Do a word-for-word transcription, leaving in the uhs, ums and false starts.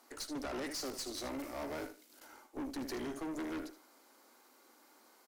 mit Alexa zusammenarbeiten und die Telekom will nicht